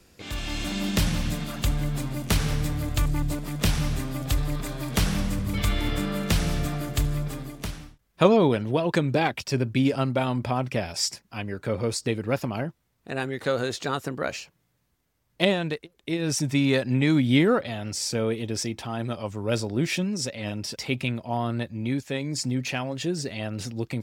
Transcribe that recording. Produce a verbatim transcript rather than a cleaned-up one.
Hello, and welcome back to the Be Unbound podcast. I'm your co-host, David Rethemeyer. And I'm your co-host, Jonathan Brush. And it is the new year, and so it is a time of resolutions and taking on new things, new challenges, and looking